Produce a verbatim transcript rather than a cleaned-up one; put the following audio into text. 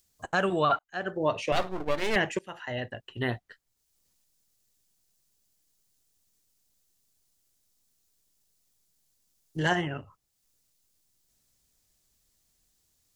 اروع اروع شعاب مرجانيه هتشوفها في حياتك هناك. لا يا